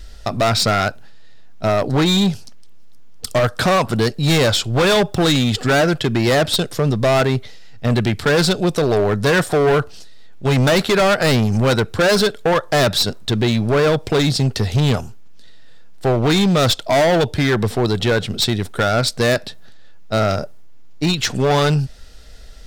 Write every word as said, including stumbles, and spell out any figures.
by sight. Uh, we are confident, yes, well pleased rather to be absent from the body and to be present with the Lord. Therefore, we make it our aim, whether present or absent, to be well pleasing to him. For we must all appear before the judgment seat of Christ, that uh, each one